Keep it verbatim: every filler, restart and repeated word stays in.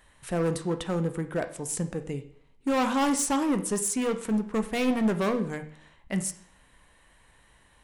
fell into a tone of regretful sympathy. Your high science is sealed from the profane and the vulgar, and